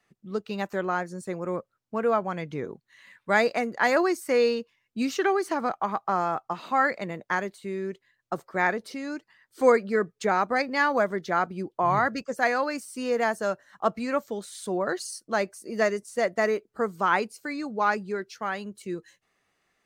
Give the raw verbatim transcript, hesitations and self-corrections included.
looking at their lives and saying, what do, what do I want to do? Right. And I always say you should always have a, a, a heart and an attitude of gratitude for your job right now, whatever job you are, mm-hmm. because I always see it as a, a beautiful source, like that it's that it provides for you while you're trying to